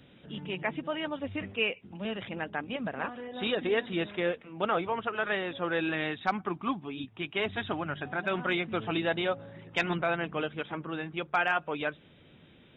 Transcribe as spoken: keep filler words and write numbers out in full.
y que casi podríamos decir que muy original también, ¿verdad? Sí, así es, y es que, bueno, hoy vamos a hablar eh, sobre el eh, Sant Pru Club, y ¿qué, ¿qué es eso? Bueno, se trata de un proyecto solidario que han montado en el Colegio San Prudencio para apoyar